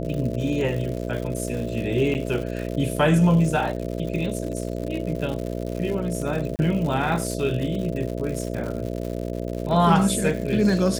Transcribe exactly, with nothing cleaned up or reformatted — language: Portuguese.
entender ali o que está acontecendo direito e faz uma amizade, porque criança é desse jeito, então cria uma amizade, cria um laço ali e depois, cara, nossa, é aquele negócio